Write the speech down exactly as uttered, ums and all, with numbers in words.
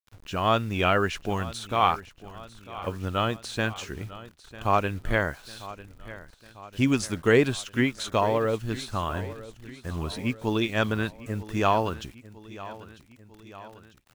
John the Irish-born Scot of the ninth century taught in Paris. He was the greatest Greek scholar of his time and was equally eminent in theology.